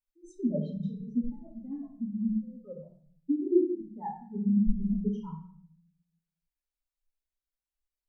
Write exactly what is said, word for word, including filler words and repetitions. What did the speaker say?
this relationship is without doubt unfavorable, even if you accept the needs of the child.